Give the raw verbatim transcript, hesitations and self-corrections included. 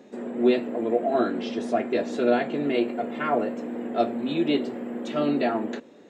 with a little orange, just like this, so that I can make a palette of muted, toned down